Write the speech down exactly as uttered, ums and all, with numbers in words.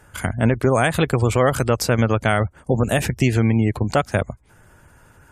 En ik wil eigenlijk ervoor zorgen dat zij met elkaar op een effectieve manier contact hebben.